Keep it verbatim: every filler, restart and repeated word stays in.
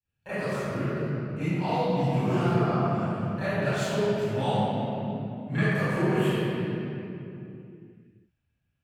En dat gebeurt in al die doorgaven. En daar stond die man met dat horloge.